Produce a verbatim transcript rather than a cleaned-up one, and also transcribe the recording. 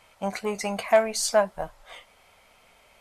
including Kerry Sloper.